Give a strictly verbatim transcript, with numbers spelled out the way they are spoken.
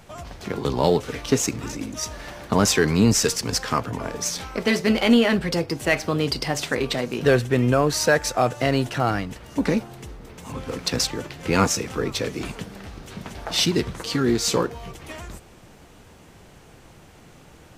You're a little old for the kissing disease, unless your immune system is compromised. If there's been any unprotected sex, we'll need to test for H I V. There's been no sex of any kind. Okay. I'll go test your fiancée for H I V. Is she the curious sort?